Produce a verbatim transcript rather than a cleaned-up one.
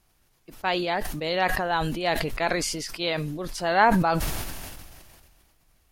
Epaiak beherakada handiak ekarri zizkien burtsara bankuei.